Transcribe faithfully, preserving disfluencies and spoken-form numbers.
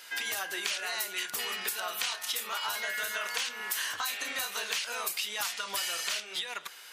Piyada yürek Bugün biz azat kime anadanırdın Aydın yazılı ön kiyahlamalardın